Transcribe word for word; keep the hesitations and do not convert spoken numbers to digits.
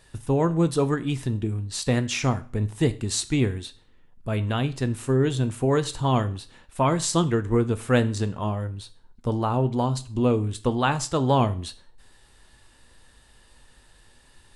The thornwoods over Ethandune stand sharp and thick as spears. By night and furs and forest harms, far sundered were the friends in arms. The loud lost blows, the last alarms,